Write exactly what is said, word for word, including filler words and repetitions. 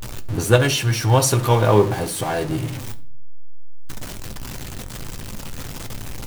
بس ده مش مش ممثل قوي قوي، بحسه عادي.